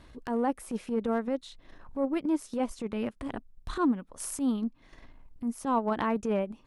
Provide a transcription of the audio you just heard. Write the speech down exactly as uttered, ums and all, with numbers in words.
Alexei Fyodorovitch, were witness yesterday of that abominable scene, and saw what I did.